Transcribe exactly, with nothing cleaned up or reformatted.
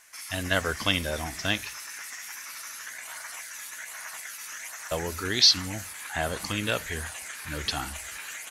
and never cleaned, I don't think. Double grease and we'll have it cleaned up here in no time.